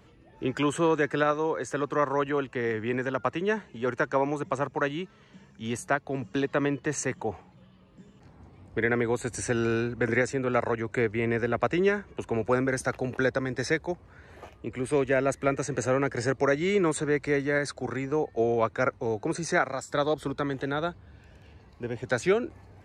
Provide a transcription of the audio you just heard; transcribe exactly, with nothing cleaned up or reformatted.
Incluso de aquel lado está el otro arroyo, el que viene de La Patiña, y ahorita acabamos de pasar por allí y está completamente seco. Miren amigos, este es el, vendría siendo el arroyo que viene de La Patiña. Pues como pueden ver está completamente seco. Incluso ya las plantas empezaron a crecer por allí. No se ve que haya escurrido o, acar o ¿cómo se dice? Arrastrado absolutamente nada de vegetación.